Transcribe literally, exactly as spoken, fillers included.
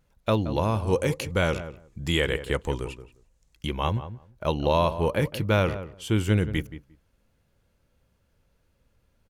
Allahu Ekber diyerek yapılır. İmam, Allahu Ekber sözünü bit